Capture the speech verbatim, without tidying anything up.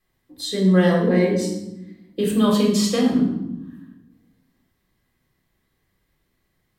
in railways, if not in STEM.